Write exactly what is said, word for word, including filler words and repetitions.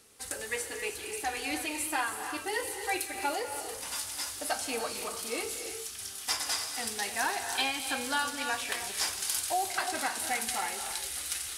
Put the rest of the veggies. So we're using some peppers, three different colours. It's up to you what you want to use. And there you go. And some lovely mushrooms. All cut to about the same size.